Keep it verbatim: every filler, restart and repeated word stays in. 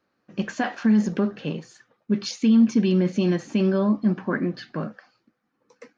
except for his bookcase, which seemed to be missing a single important book.